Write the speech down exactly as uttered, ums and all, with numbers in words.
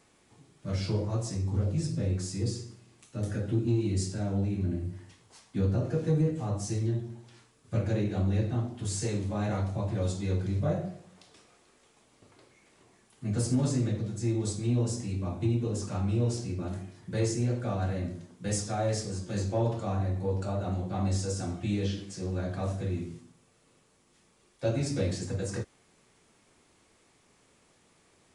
par šo atziņu, kura izbeigsies, tad, kad tu ieies tēvu līmenī. Jo tad, kad tev ir atziņa par garīgām lietām, tu sevi vairāk pakļaus Dieva gribai. Un tas nozīmē, ka tu dzīvos mīlestībā, bībeliskā mīlestībā, bez iekārēm, bez kaisles, bez baudkārēm, kaut kādām, no kā mēs esam bieži cilvēku atkarīgi. Tad izbeigsies, tāpēc, ka